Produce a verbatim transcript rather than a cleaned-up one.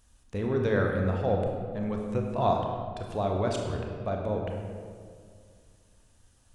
They were there in the hope and with the thought to fly westward by boat.